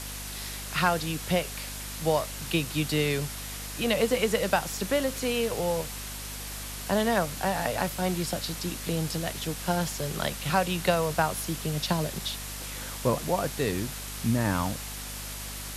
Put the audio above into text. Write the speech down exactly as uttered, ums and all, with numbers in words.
How do you pick what gig you do? You know, is it is it about stability, or I don't know. I, I find you such a deeply intellectual person. Like, how do you go about seeking a challenge? Well, what I do now